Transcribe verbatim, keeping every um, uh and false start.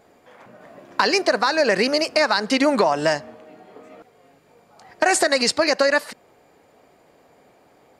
All'intervallo il Rimini è avanti di un gol. Resta negli spogliatoi Raffini.